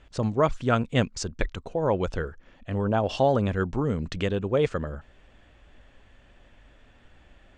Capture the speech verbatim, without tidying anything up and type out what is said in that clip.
Some rough young imps had picked a quarrel with her, and were now hauling at her broom to get it away from her.